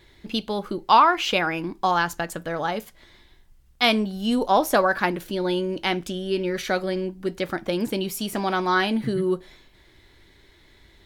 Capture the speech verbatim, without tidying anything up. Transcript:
people who are sharing all aspects of their life, and you also are kind of feeling empty and you're struggling with different things, and you see someone online who